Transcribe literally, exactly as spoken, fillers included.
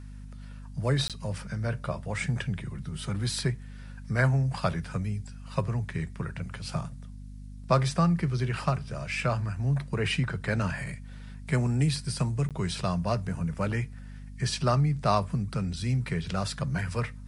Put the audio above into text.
Voice of America Washington की Urdu service से मैं हूं खालिद हमीद। खबरों के एक बुलेटिन के साथ। पाकिस्तान के वजीर खारजा शाह महमूद कुरैशी का कहना है कि उन्नीस दिसंबर को इस्लामाबाद में होने वाले इस्लामी ताउन तंजीम के इजलास का महवर